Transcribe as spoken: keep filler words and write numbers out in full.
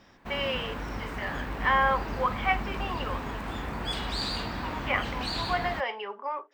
对，是的，呃，我看最近有听讲，你听过那个牛耕